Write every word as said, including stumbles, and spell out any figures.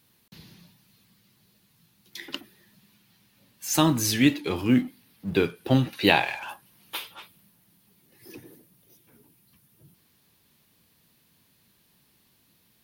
cent dix-huit rue de Pontpierre.